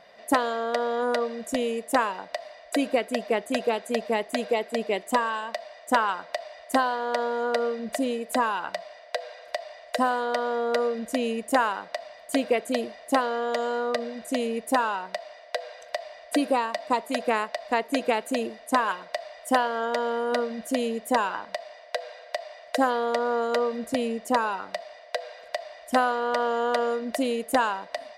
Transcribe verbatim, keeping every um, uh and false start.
Tom ti ta, tika tika tika tika tika tika ta ta. Tom ti ta, tom ti ta, tika ti tom ti ta, tika katika katika ti ta, tom ti ta, tom ti ta, tom ti ta.